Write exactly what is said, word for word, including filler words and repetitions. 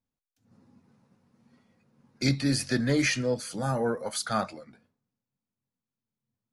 It is the national flower of Scotland.